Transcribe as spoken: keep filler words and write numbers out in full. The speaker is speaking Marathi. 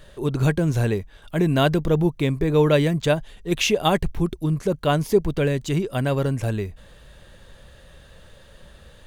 उद्घाटन झाले आणि नादप्रभू केंपेगौडा यांच्या एकशे आठ फूट उंच कांस्य पुतळ्याचेही अनावरण झाले.